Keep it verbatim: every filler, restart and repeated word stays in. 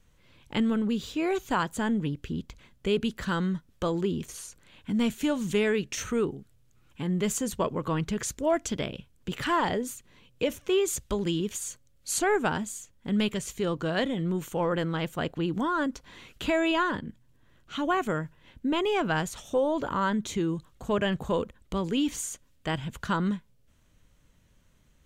And when we hear thoughts on repeat, they become beliefs, and they feel very true. And this is what we're going to explore today. Because if these beliefs serve us and make us feel good and move forward in life like we want, carry on. However, many of us hold on to quote-unquote beliefs that have come